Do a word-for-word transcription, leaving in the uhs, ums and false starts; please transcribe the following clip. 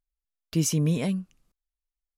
Decimering